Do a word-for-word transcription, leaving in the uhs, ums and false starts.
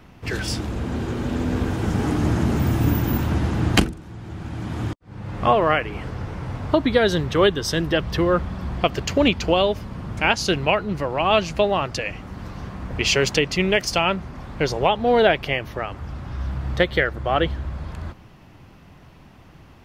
Alrighty, hope you guys enjoyed this in-depth tour of the twenty twelve Aston Martin Virage Volante. Be sure to stay tuned next time. There's a lot more where that came from. Take care, everybody.